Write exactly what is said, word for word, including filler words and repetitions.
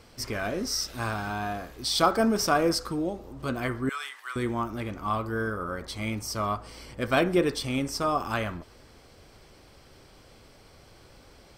guys. Uh, Shotgun Messiah is cool, but I really, really want like an auger or a chainsaw. If I can get a chainsaw, I am